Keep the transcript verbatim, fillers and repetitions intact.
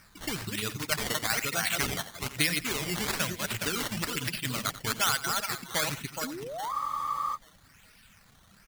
O dedo da chegada da cheia. Dentre eles estão as danças em cima da cor da água que pode se formar.